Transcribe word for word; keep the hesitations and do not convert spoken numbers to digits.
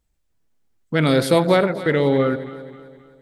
Bueno, de software, pero